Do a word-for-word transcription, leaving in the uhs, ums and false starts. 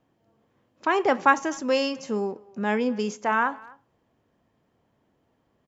find the fastest way to Marine Vista.